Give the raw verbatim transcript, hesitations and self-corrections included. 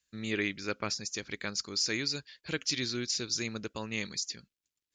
Мира и безопасность Африканского союза характеризуются взаимодополняемостью.